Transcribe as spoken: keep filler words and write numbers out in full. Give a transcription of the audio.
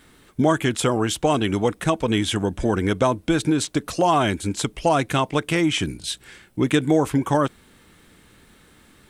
Markets are responding to what companies are reporting about business declines and supply complications. We get more from Carson.